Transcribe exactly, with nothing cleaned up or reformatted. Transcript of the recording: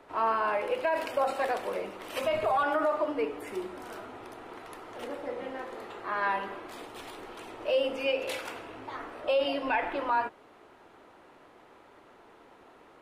আর এটা দশ টাকা করে, এটা একটু অন্যরকম দেখছি। আর এই যে এই আর কি মাছ